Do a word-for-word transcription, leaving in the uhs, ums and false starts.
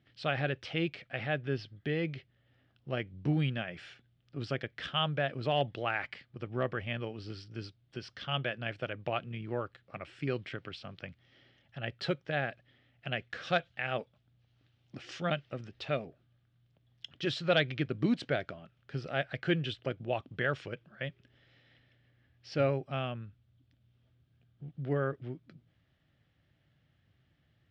So I had to take, I had this big, like, Bowie knife. It was like a combat, it was all black with a rubber handle. It was this, this, this combat knife that I bought in New York on a field trip or something. And I took that and I cut out the front of the toe just so that I could get the boots back on, because I, I couldn't just like walk barefoot, right? So um, we're,